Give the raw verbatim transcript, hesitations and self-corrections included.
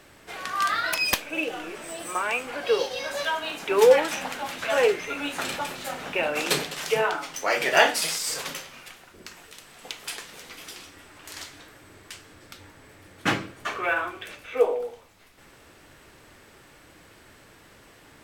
Please mind the door. Doors closing. Going down. Wait, good notice. Ground floor.